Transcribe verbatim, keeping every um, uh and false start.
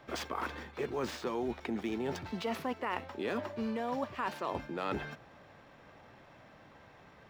the spot. It was so convenient. Just like that. Yep. No hassle. None.